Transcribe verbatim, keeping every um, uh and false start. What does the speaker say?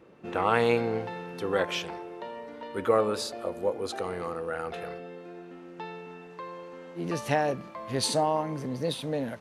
dying direction, regardless of what was going on around him. He just had his songs and his instrument and a